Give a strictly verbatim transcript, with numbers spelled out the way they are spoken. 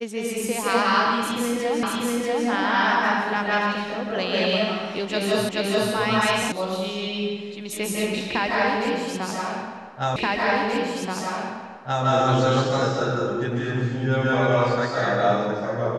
exercício errado e se lesionar, finalmente tem problema. Eu já sou, já sou mais de, de me certificar direitinho, sabe? Ficar direitinho, sabe? Ah, mas eu já passei do que tem um filho, eu vou sacar, sabe?